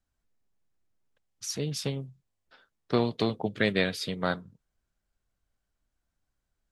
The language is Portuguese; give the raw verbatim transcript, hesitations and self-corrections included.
Sim, sim. Tô, tô compreendendo, sim, mano.